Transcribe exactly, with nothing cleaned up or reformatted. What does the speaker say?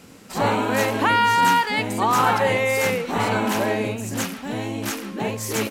Some pain, some pain, some pain, some pain makes me